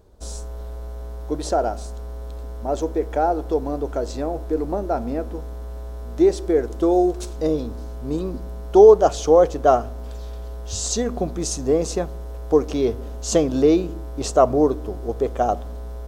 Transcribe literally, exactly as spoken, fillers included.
Cobiçarás. Mas o pecado, tomando ocasião pelo mandamento, despertou em mim toda a sorte da circuncidência, porque sem lei está morto o pecado.